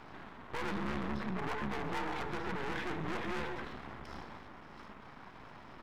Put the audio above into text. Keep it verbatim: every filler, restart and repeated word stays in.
قال الإمام مسلم رحمه الله حدثنا يحيى بن يحيى